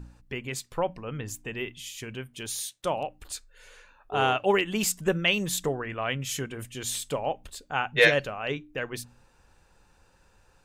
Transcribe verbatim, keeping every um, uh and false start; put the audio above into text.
biggest problem is that it should have just stopped. Uh, or at least the main storyline should have just stopped at yeah. Jedi. There was